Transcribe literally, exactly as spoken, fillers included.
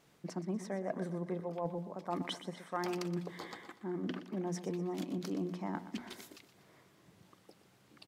something. Sorry, that was a little bit of a wobble. I bumped the frame um, when I was getting my end-to-end count.